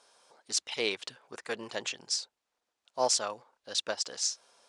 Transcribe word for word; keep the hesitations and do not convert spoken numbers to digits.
is paved with good intentions. Also, asbestos.